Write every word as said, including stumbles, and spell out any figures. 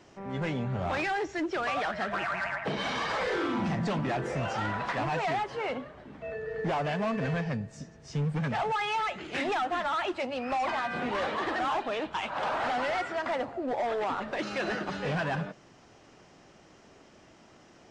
你会迎合啊？我应该会生气，我会咬下去。看这种比较刺激，咬下去。咬下去。咬男方可能会很兴奋。万一他一咬他，然后一卷给你猫下去了，然后回来，两个人在车上开始互殴啊，会可能。等一下，等一下。